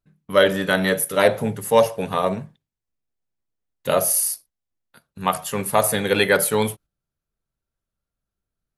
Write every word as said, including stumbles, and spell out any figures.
weil sie dann jetzt drei Punkte Vorsprung haben. Das macht schon fast den Relegations